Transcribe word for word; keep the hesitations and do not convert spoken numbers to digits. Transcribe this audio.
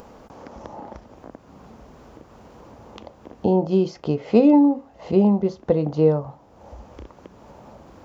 индийский фильм фильм беспредел